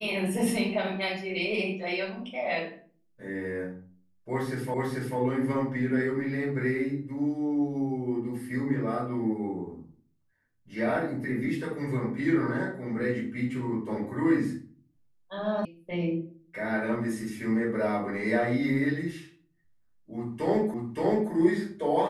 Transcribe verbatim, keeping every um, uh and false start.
você sem caminhar direito, aí eu não quero. Pô, você falou, você falou em vampiro, aí eu me lembrei do, do filme lá do Diário, Entrevista com o Vampiro, né? Com o Brad Pitt e o Tom Cruise. Ah, sei. Caramba, esse filme é brabo, né? E aí eles, o Tom, o Tom Cruise torna